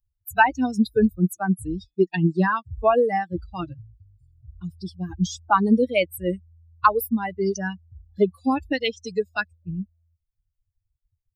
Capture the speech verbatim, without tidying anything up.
zweitausendfünfundzwanzig wird ein Jahr voller Rekorde. Auf dich warten spannende Rätsel, Ausmalbilder, rekordverdächtige Fakten